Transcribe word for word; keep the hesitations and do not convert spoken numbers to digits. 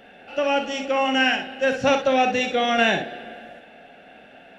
सत्यवादी कौन है ते सत्यवादी कौन है?